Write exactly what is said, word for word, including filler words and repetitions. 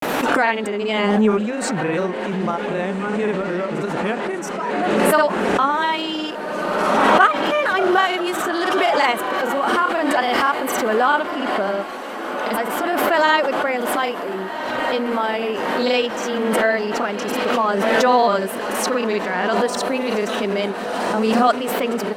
Grinding, yeah. And you were using Braille even back then. So I, back then I might have used it a little bit less, because what happened, and it happens to a lot of people, is I sort of fell out with Braille slightly in my late teens, early twenties, because JAWS, screen reader, and other screen readers came in, and we had these things with